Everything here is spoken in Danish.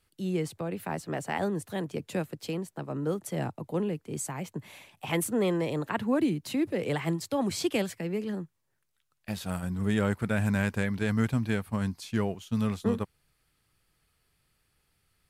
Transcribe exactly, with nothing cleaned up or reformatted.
i Spotify, som altså er administrerende direktør for tjenesten og var med til at, at grundlægge det i seksten. Er han sådan en, en ret hurtig type, eller er han en stor musikelsker i virkeligheden? Altså, nu ved jeg jo ikke, hvordan han er i dag, men da jeg mødte ham der for en ti år siden, eller sådan mm. noget, der